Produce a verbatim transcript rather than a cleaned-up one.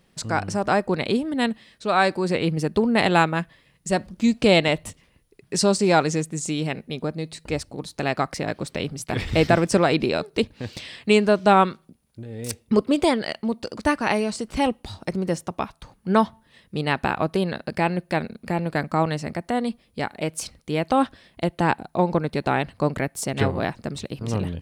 Koska mm. sä oot aikuinen ihminen, sulla on aikuisen ihmisen tunne-elämä, sä kykenet sosiaalisesti siihen, niin kuin, että nyt keskustelee kaksi aikuista ihmistä, ei tarvitse olla idiootti. Niin tota, niin. Mutta miten, mut tämäkään ei ole sitten helppoa, että miten se tapahtuu. No, minäpä otin kännykän, kännykän kauniiseen käteeni ja etsin tietoa, että onko nyt jotain konkreettisia neuvoja tämmöisille ihmisille. No niin.